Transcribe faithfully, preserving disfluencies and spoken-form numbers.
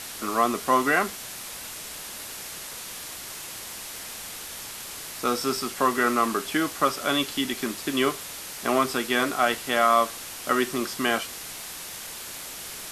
and run the program. Says this is program number two. Press any key to continue, and once again I have everything smashed